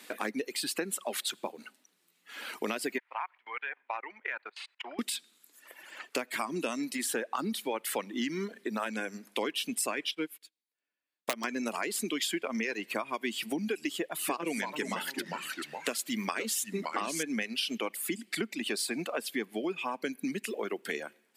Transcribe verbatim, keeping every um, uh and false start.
eine eigene Existenz aufzubauen. Und als er gefragt wurde, warum er das tut, da kam dann diese Antwort von ihm in einer deutschen Zeitschrift: Bei meinen Reisen durch Südamerika habe ich wunderliche Erfahrungen gemacht, dass die meisten armen Menschen dort viel glücklicher sind als wir wohlhabenden Mitteleuropäer.